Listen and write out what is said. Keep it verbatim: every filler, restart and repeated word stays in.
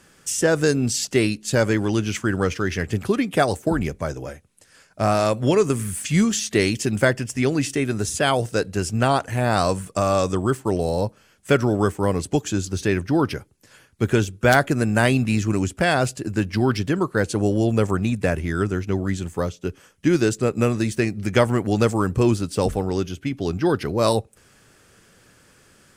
seven states have a Religious Freedom Restoration Act, including California, by the way. Uh, one of the few states, in fact, it's the only state in the South that does not have uh, the RFRA law, federal RFRA on its books, is the state of Georgia. Because back in the nineties when it was passed, the Georgia Democrats said, well, we'll never need that here. There's no reason for us to do this. None of these things, the government will never impose itself on religious people in Georgia. Well,